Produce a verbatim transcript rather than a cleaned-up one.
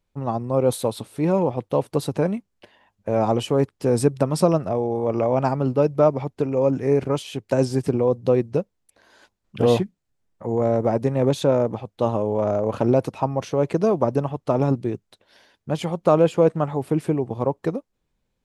من على النار يا اسطى، اصفيها واحطها في طاسه تاني، آه، على شويه زبده مثلا، او لو انا عامل دايت بقى بحط اللي هو الايه الرش بتاع الزيت اللي هو الدايت ده. اه. ماشي. وبعدين يا باشا بحطها و- واخليها تتحمر شويه كده، وبعدين احط عليها البيض. ماشي، احط عليها شويه ملح وفلفل وبهارات كده.